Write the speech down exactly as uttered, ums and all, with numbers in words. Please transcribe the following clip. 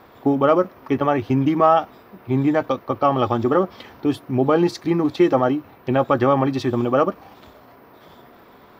को बराबर ए तमारे हिंदी में हिंदीना कक्का में लखवानुं छे बराबर। तो मोबाइल की स्क्रीन है तमारी एना पर जवाब मळी जशे तमने बराबर।